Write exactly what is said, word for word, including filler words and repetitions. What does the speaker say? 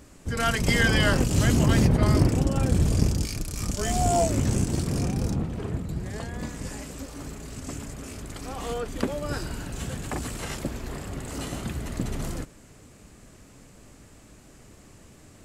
Get out of gear there, right behind you, Tom. Free flow. Uh-oh, she's moving.